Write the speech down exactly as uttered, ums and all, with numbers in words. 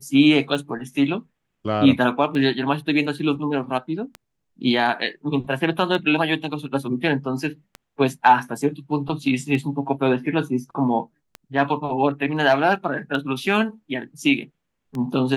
sí, cosas por el estilo. Y Claro. tal cual, pues yo, yo nomás estoy viendo así los números rápido y ya, eh, mientras él está dando el problema, yo tengo su- la solución. Entonces, pues hasta cierto punto sí, sí es un poco feo decirlo, así es como, ya por favor, termina de hablar para esta solución y al que sigue. Entonces,